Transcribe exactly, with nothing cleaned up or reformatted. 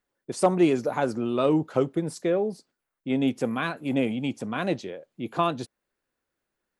If somebody is, has low coping skills, you need to man, you know, you need to manage it. You can't just